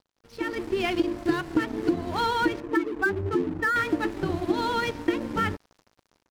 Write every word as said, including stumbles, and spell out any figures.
Девица, постой, стань, постой, стань, постой, стань, постой.